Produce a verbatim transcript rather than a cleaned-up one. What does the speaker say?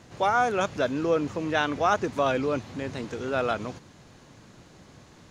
quá là hấp dẫn luôn, không gian quá tuyệt vời luôn, nên thành thử ra là nó